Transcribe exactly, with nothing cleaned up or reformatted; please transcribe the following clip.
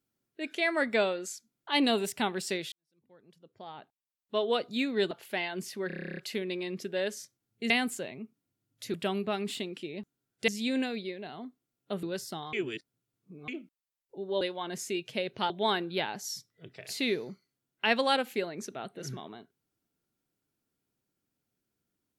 The camera goes, I know this conversation is important to the plot, but what you really fans who are tuning into this is dancing to Dongbang Shinki. Does you know you know of a song? Well, they want to see K-pop. One, yes. Okay. Two, I have a lot of feelings about this moment.